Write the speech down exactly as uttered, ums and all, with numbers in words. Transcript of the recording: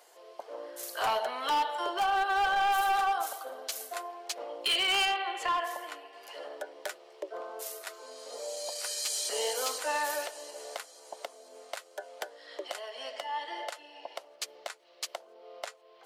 Got lots of love inside of me. Little bird, have you got a key?